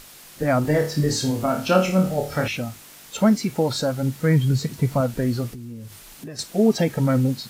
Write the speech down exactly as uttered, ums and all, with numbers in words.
They are there to listen without judgment or pressure, twenty-four seven, three hundred sixty-five days of the year. Let's all take a moment